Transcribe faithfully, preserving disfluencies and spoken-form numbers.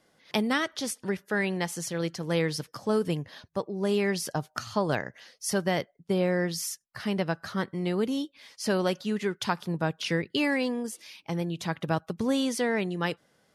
And not just referring necessarily to layers of clothing, but layers of color so that there's kind of a continuity. So like you were talking about your earrings and then you talked about the blazer and you might